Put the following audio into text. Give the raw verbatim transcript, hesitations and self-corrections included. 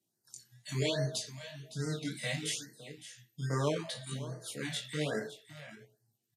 I went to the edge, burrowed in fresh air.